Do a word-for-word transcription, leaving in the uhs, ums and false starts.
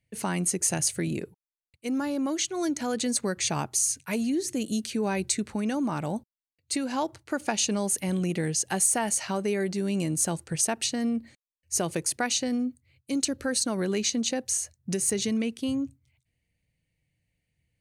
define success for you. In my emotional intelligence workshops, I use the E Q I two point oh model to help professionals and leaders assess how they are doing in self-perception, self-expression, interpersonal relationships, decision-making,